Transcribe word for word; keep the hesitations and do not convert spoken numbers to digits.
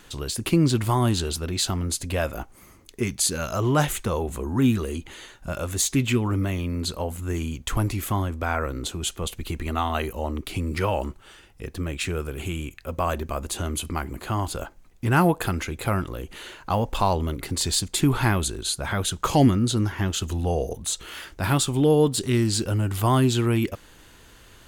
It's the king's advisors that he summons together. It's a leftover, really, uh, vestigial remains of the twenty-five barons who were supposed to be keeping an eye on King John uh, to make sure that he abided by the terms of Magna Carta. In our country currently, our Parliament consists of two houses, the House of Commons and the House of Lords. The House of Lords is an advisory